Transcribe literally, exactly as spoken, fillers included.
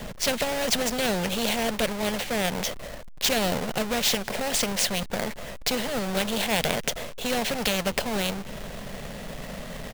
So far as was known, he had but one friend, Joe, a Russian crossing sweeper, to whom, when he had it, he often gave a coin.